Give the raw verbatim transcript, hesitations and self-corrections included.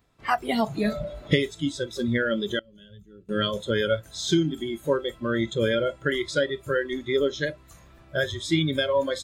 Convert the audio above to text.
Happy to help you. Hey, it's Keith Simpson here. I'm the general manager of Norel Toyota, soon to be Fort McMurray Toyota. Pretty excited for our new dealership. As you've seen, you met all my